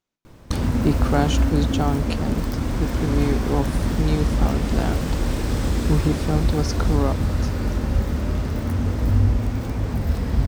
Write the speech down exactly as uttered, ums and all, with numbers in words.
He crashed with John Kent, the Premier of Newfoundland, who he felt was corrupt.